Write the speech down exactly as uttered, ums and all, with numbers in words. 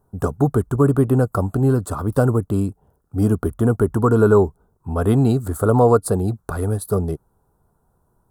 డబ్బు పెట్టుబడి పెట్టిన కంపెనీల జాబితాను బట్టి, మీరు పెట్టిన పెట్టుబడులలో మరిన్ని విఫలమవచ్చని భయమేస్తోంది.